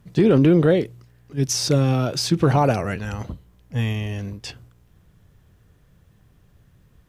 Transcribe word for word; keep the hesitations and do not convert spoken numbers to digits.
Dude, I'm doing great. It's uh, super hot out right now, and